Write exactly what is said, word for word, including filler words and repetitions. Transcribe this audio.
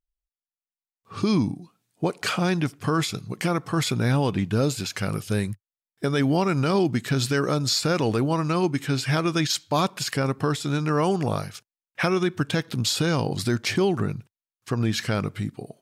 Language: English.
who, what kind of person, what kind of personality does this kind of thing? And they want to know because they're unsettled. They want to know because how do they spot this kind of person in their own life? How do they protect themselves, their children, from these kind of people?